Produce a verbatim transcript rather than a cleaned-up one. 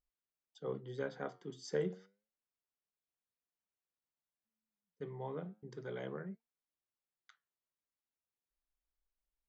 So you just have to save the model into the library.